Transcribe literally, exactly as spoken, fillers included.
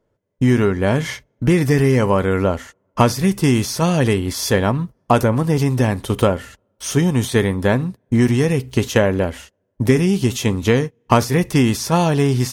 Yürürler, bir dereye varırlar. Hazreti İsa aleyhisselam adamın elinden tutar. Suyun üzerinden yürüyerek geçerler. Dereyi geçince Hazreti İsa aleyhisselam